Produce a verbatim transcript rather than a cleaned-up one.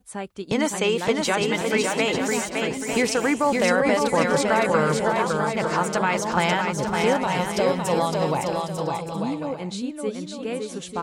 In a safe and judgment-free space, your Cerebral therapist will prescribe a customized plan with clear milestones along the way.